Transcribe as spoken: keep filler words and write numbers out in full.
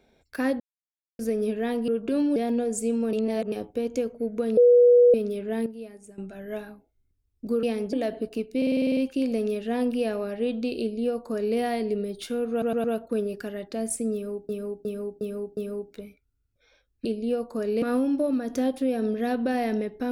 Kadi zenye rangi gurudumu njano zimo ndani ya pete kubwa yenye rangi ya zambarau. Gurudumu la pikipiki lenye rangi ya waridi iliyokolea limechorwa kwenye karatasi nyeupe nyeupe nyeupe iliyokolea. Maumbo matatu ya mraba yamepangwa